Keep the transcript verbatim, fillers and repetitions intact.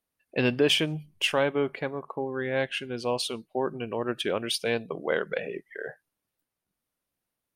In addition, tribochemical reaction is also important in order to understand the wear behavior.